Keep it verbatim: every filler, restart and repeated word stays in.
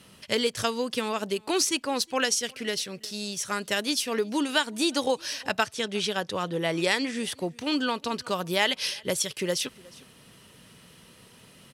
Les travaux qui vont avoir des conséquences pour la circulation qui sera interdite sur le boulevard Diderot à partir du giratoire de la Liane jusqu'au pont de l'Entente cordiale. La circulation